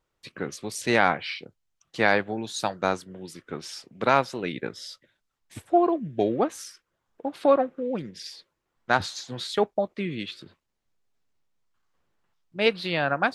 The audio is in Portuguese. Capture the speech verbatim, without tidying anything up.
Músicas você acha que a evolução das músicas brasileiras foram boas ou foram ruins? Na- no seu ponto de vista. Mediana, mas